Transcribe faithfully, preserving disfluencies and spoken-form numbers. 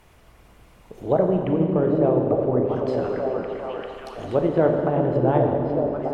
What are we doing for ourselves before it gets out? What is our plan as an island?